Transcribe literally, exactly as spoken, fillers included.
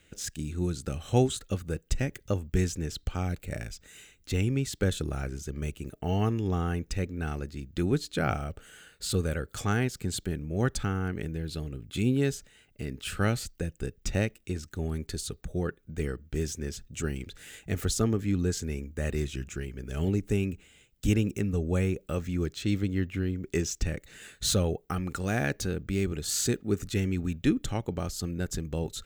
who is the host of the Tech of Business podcast. Jamie specializes in making online technology do its job so that her clients can spend more time in their zone of genius and trust that the tech is going to support their business dreams. And for some of you listening, that is your dream. And the only thing getting in the way of you achieving your dream is tech. So I'm glad to be able to sit with Jamie. We do talk about some nuts and bolts